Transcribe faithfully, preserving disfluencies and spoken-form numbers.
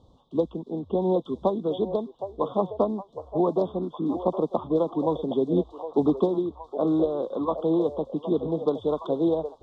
لكن إمكانياته طيبة جدا، وخاصة هو داخل في فترة تحضيرات لموسم جديد، وبالتالي الواقعية التكتيكية بالنسبة للفرق هذه